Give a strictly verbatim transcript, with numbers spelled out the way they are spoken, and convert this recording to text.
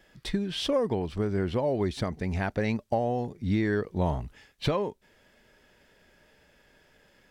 to Soergel's, where there's always something happening all year long. So